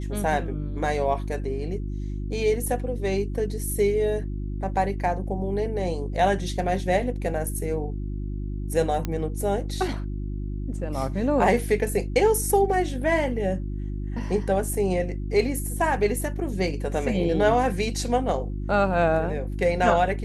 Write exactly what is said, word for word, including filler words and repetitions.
tipo, sabe? Uhum. Maior que a dele. E ele se aproveita de ser paparicado como um neném. Ela diz que é mais velha, porque nasceu dezenove minutos antes. dezenove minutos. Aí fica assim, eu sou mais velha. Então, assim, ele, ele sabe, ele se aproveita também. Sim. Ele não é uma vítima, não. Uhum. Entendeu? Porque aí na não. hora que